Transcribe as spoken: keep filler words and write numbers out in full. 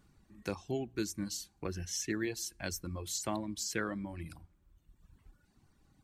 The whole business was as serious as the most solemn ceremonial.